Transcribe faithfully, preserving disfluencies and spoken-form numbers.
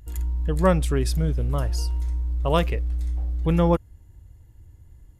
It runs really smooth and nice. I like it. Wouldn't know what